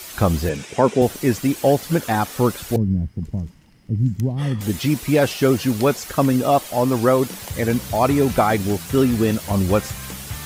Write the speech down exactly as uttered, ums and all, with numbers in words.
comes in. Parkwolf is the ultimate app for exploring national parks. As you drive, the G P S shows you what's coming up on the road, and an audio guide will fill you in on what's